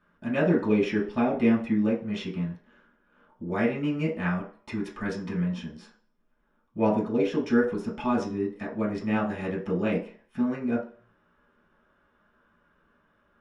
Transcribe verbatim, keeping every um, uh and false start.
Another glacier plowed down through Lake Michigan, widening it out to its present dimensions, while the glacial drift was deposited at what is now the head of the lake, filling up